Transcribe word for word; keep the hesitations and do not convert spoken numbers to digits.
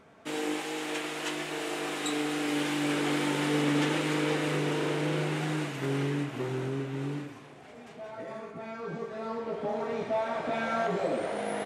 forty-five thousand.